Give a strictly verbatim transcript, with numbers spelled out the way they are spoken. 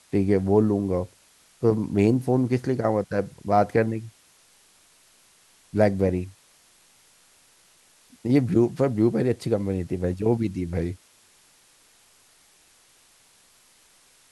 ठीक है वो लूंगा। तो मेन फोन किस लिए काम आता है, बात करने की? ब्लैकबेरी। ये ब्लू पर ब्लूबेरी अच्छी कंपनी थी भाई, जो भी थी भाई।